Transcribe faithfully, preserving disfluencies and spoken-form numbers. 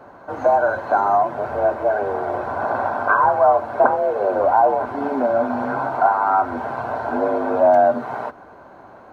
Better sound. I will send you, I will email you um, the... Uh,